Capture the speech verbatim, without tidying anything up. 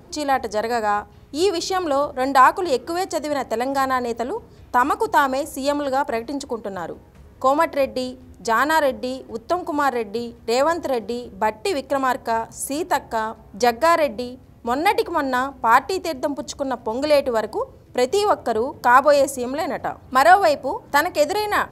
చీలాట జరగగా ఈ విషయంలో రెండు ఆకులు ఎక్కువే చదివిన తెలంగాణ నేతలు తమకు తామే సీఎంలుగా ప్రకటించుకుంటున్నారు. కోమటిరెడ్డి, జానారెడ్డి, ఉత్తమ్ కుమార్ రెడ్డి, రేవంత్ రెడ్డి, బట్టి విక్రమార్క, సీతక్క, జగ్గారెడ్డి, మొన్నటికి మొన్న పార్టీ తీర్థం పుచ్చుకున్న పొంగులేటి వరకు ప్రతి ఒక్కరూ కాబోయే సీఎంలేనట. మరోవైపు తనకెదురైన